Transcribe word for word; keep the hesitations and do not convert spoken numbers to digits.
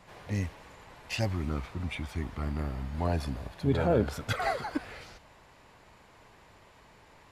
be clever enough, wouldn't you think, by now, and wise enough to We'd hope.